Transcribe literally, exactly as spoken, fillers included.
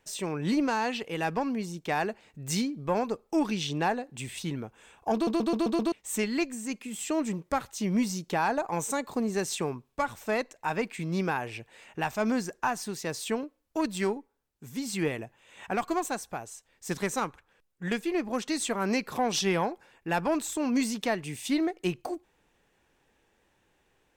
l'image et la bande musicale, dit bande originale du film. En do, do, do, do, do, do, c'est l'exécution d'une partie musicale en synchronisation parfaite avec une image. La fameuse association audio-visuelle. Alors comment ça se passe ? C'est très simple. Le film est projeté sur un écran géant, la bande son musicale du film est coupée